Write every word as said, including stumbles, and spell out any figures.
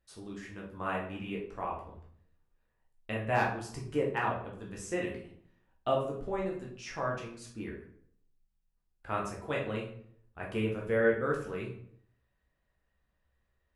solution of my immediate problem. And that was to get out of the vicinity of the point of the charging spear. Consequently, I gave a very earthly